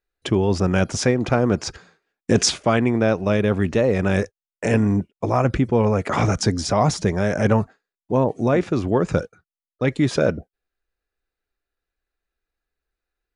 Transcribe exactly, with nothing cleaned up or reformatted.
tools. And at the same time, it's it's finding that light every day. And I and a lot of people are like, oh, that's exhausting. I, I don't. Well, life is worth it. Like you said.